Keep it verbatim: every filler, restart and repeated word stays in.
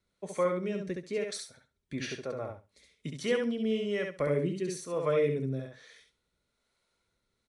фрагменты текста, пишет она. И тем не менее правительство временное